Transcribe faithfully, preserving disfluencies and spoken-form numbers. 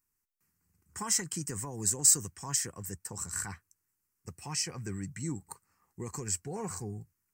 Parshat Ki Tavo is also the Parsha of the Tochacha, the Parsha of the rebuke, where HaKadosh Baruch Hu